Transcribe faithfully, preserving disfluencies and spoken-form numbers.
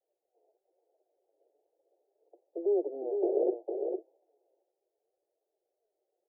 Верь мне.